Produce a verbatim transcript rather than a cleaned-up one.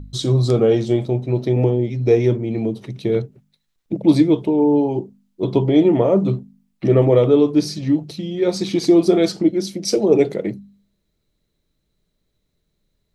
Senhor dos Anéis, ou então que não tem uma ideia mínima do que que é. Inclusive, eu tô, eu tô bem animado. Minha namorada, ela decidiu que ia assistir Senhor dos Anéis comigo esse fim de semana, cara.